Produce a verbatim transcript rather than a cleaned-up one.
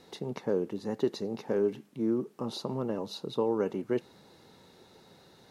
Editing code is editing code you or someone else has already written.